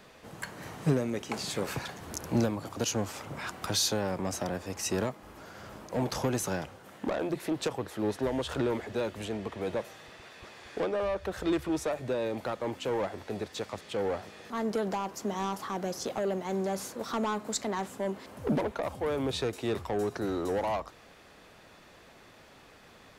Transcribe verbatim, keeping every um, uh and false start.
لا ما كاينش توفر. لا ما كنقدرش نوفر حقاش مصاريفي كثيره ومدخولي صغير. ما عندك فين تاخذ الفلوس، لا ماش خليهم حداك بجنبك بعدا، وانا كنخلي فلوسها حدايا ما كنعطيهم حتى واحد، كندير الثقه في حتى واحد. غندير ضابط مع صحاباتي اولا مع الناس واخا ما نكونش كنعرفهم. دونك اخويا المشاكل قوه الوراق